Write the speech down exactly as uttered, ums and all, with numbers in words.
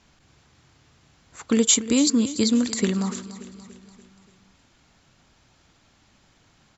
включи песни из мультфильмов